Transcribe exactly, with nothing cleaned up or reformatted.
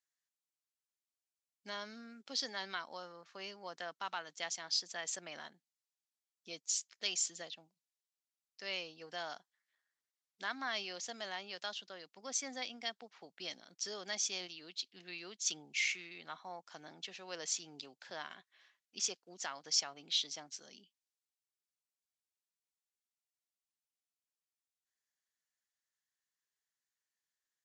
南不是南马，我回我的爸爸的家乡是在森美兰，也类似在中国。对，有的。南马有，森美兰有，到处都有。不过现在应该不普遍了，只有那些旅游景旅游景区，然后可能就是为了吸引游客啊，一些古早的小零食这样子而已。